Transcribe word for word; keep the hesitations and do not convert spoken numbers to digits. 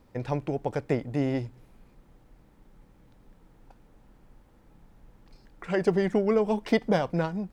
เห็นทำตัวปกติดีใครจะไปรู้แล้วเขาคิดแบบนั้น